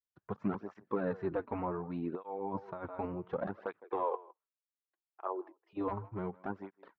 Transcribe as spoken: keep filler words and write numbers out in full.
pues no sé si puede decirle como ruidosa, con mucho efecto auditivo, me gusta así.